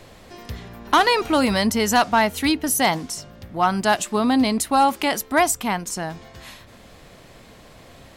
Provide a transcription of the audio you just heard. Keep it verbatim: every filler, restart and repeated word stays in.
Unemployment is up by three percent. One Dutch woman in twelve gets breast cancer.